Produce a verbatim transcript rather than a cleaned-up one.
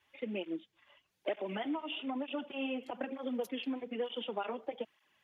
έξι μήνες. Επομένως, νομίζω ότι θα πρέπει να το αντιμετωπίσουμε με τη δέουσα σοβαρότητα και